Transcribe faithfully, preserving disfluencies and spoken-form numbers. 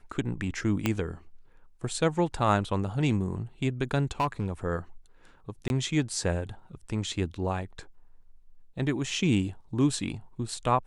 couldn't be true either. For several times on the honeymoon he had begun talking of her, of things she had said, of things she had liked. And it was she, Lucy, who stopped